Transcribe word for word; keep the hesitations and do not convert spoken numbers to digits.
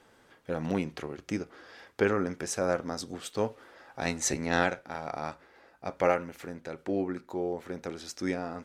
Era muy introvertido. Pero le empecé a dar más gusto a enseñar, a, a, a pararme frente al público, frente a los estudiantes,